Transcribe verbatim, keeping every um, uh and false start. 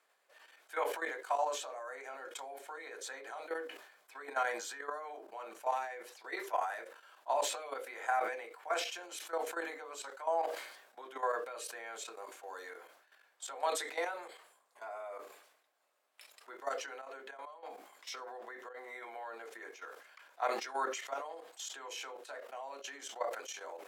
Feel free to call us on our eight hundred toll-free. It's eight hundred, three nine zero, one five three five. Also, if you have any questions, feel free to give us a call. We'll do our best to answer them for you. So once again, uh, we brought you another demo. I'm sure we'll be bringing you more in the future. I'm George Fennell, Steel Shield Technologies Weapon Shield.